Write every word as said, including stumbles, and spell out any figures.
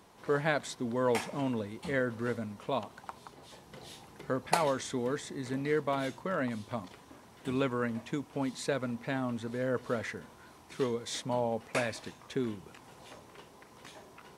perhaps the world's only air-driven clock. Her power source is a nearby aquarium pump, delivering two point seven pounds of air pressure through a small plastic tube.